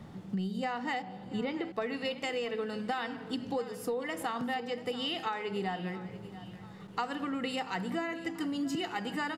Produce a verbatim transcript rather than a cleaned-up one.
மெய்யாக இரண்டு பழுவேட்டரையர்களும் தான் இப்போது சோழ சாம்ராஜ்யத்தையே ஆளுகிறார்கள். அவர்களுடைய அதிகாரத்துக்கு மிஞ்சிய அதிகாரம்